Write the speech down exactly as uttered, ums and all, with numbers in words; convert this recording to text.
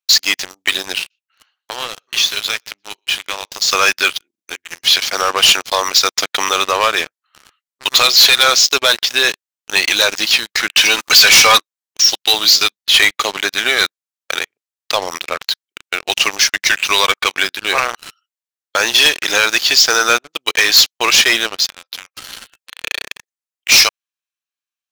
eski eğitimi bilinir. Ama işte özellikle bu işte Galatasaray'dır, ne bileyim işte Fenerbahçe'nin falan mesela takımları da var ya. Bu tarz şeyler aslında belki de hani ilerideki kültürün mesela şu an futbol bizde şey kabul ediliyor ya, hani tamamdır artık. Yani oturmuş bir kültür olarak kabul ediliyor. Ha. Bence ilerideki senelerde de bu e-spor şeyle mesela e, şu